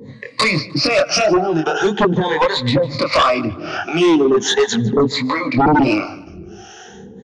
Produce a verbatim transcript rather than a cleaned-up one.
Please say it, say it with me, but who can tell me what does justified mean in its, its, its root meaning?